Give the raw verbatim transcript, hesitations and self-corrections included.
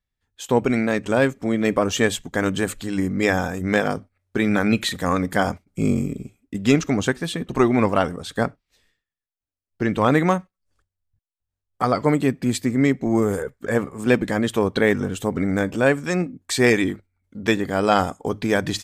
στο Opening Night Live, που είναι η παρουσίαση που κάνει ο Jeff Keighley μία ημέρα πριν ανοίξει κανονικά η, η Gamescom ως έκθεση, το προηγούμενο βράδυ βασικά, πριν το άνοιγμα. Αλλά ακόμη και τη στιγμή που ε, βλέπει κανείς το trailer στο Opening Night Live, δεν ξέρει δεν και καλά ότι αντιστοιχεί